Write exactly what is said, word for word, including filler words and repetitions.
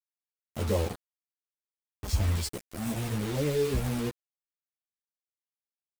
adult. So I'm just getting that out of the way.